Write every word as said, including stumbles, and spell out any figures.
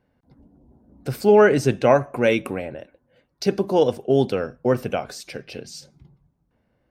The floor is a dark grey granite, typical of older Orthodox churches.